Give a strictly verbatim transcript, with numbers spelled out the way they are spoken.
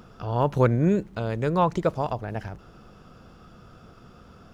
อ๋อผลเอ่อเนื้องอกที่กระเพาะออกแล้วนะครับ